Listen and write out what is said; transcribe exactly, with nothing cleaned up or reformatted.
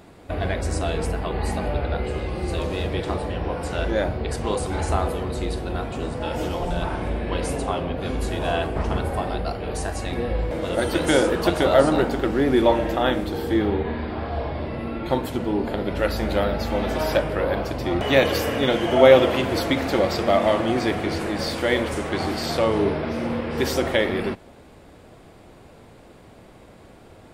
an exercise to help stuff with the naturals. So it'd be, it'd be a chance for me to yeah. explore some of the sounds we want to use for the naturals, but we don't want to waste time with the other two there, trying to find like that little setting. Yeah. It took a, it took a, I remember it took a really long time to feel comfortable kind of addressing Giant Swan as a separate entity. Yeah, just, you know, the, the way other people speak to us about our music is, is strange because it's so dislocated.